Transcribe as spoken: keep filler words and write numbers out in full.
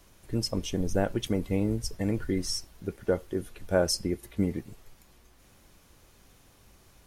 Consumption is that which maintains and increase the productive capacity of the community.